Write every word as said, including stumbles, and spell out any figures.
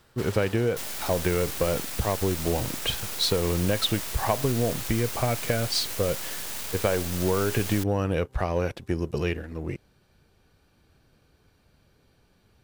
If I do it, I'll do it, but probably won't. So next week probably won't be a podcast, but if I were to do one, it'll probably have to be a little bit later in the week.